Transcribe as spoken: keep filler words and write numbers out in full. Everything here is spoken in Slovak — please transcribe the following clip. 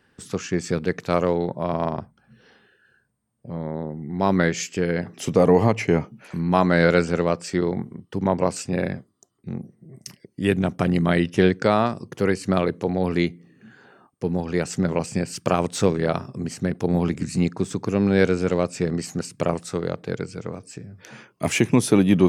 stošesťdesiat hektárov a máme ešte... Sú tá rohačia? Máme rezerváciu. Tu má vlastne jedna pani majiteľka, ktorej sme ale pomohli, pomohli a sme vlastne správcovia. My sme jej pomohli k vzniku súkromnej rezervácie, my sme správcovia tej rezervácie. A všechno sa lidi